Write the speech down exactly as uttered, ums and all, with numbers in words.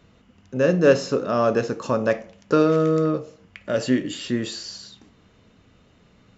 then there's uh there's a connector uh she she's